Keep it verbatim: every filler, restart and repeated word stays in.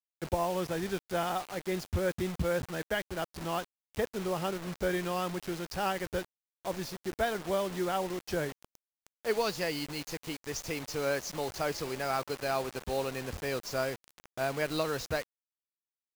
the bowlers. They did it uh, against Perth in Perth, and they backed it up tonight, kept them to one hundred thirty-nine, which was a target that obviously if you batted well, you were able to achieve. It was, yeah. You need to keep this team to a small total. We know how good they are with the ball and in the field, so um, we had a lot of respect